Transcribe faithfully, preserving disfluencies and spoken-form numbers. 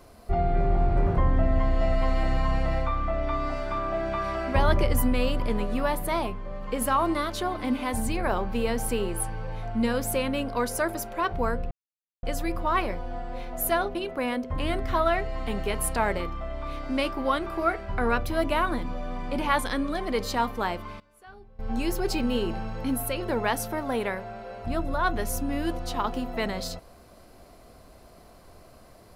Relica is made in the U S A, is all natural, and has zero V O Cs. No sanding or surface prep work is required. So paint brand and color and get started. Make one quart or up to a gallon. It has unlimited shelf life, so use what you need and save the rest for later. You'll love the smooth, chalky finish.